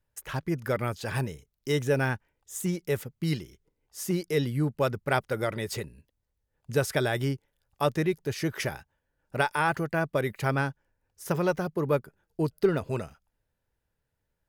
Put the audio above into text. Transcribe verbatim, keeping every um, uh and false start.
स्थापित गर्न चाहने एकजना सिएफपीले सिएलयू पद प्राप्त गर्नेछिन्, जसका लागि अतिरिक्त शिक्षा र आठवटा परीक्षामा सफलतापूर्वक उत्तीर्ण हुन।